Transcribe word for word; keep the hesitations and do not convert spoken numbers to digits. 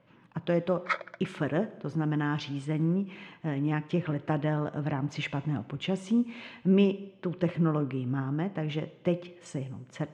A to je to I F R, to znamená řízení nějak těch letadel v rámci špatného počasí. My tu technologii máme, takže teď se jenom